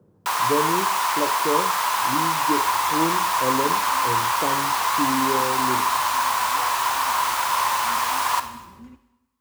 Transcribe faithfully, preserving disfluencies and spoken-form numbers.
Denise Fletcher, Lee Geck Hoon Ellen, and Tan Swie Hian.